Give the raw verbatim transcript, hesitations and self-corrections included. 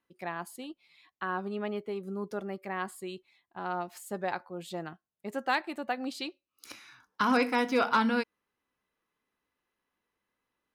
krásy a vnímanie tej vnútornej krásy uh, v sebe ako žena. Je to tak? Je to tak, Myši? Ahoj, Káťo, ano.